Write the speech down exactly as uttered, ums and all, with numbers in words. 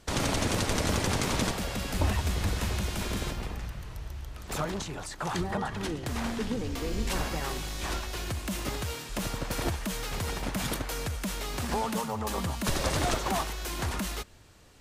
Charging shields. Come on, Round come on. Three. Beginning ring countdown. Oh no no no no no! That's another squad.